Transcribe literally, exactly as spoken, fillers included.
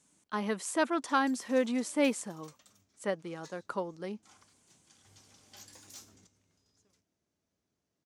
I have several times heard you say so, said the other coldly.